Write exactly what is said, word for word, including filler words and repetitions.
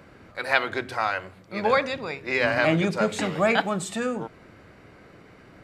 and have a good time. Boy, did we. Yeah, have and a good you time picked some great ones, too.